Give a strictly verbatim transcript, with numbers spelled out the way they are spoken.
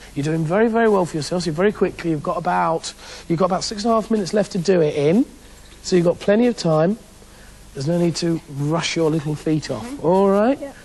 You're doing very, very well for yourself. So very quickly, you've got about you've got about six and a half minutes left to do it in. So you've got plenty of time. There's no need to rush your little feet off. Mm-hmm. All right? Yeah.